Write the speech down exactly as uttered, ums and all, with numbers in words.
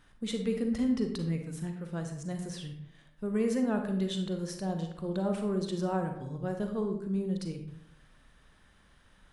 We should be contented to make the sacrifices necessary for raising our condition to the standard called out for as desirable by the whole community.